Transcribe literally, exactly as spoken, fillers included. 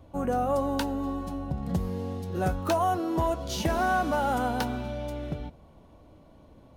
đâu là con một cha mà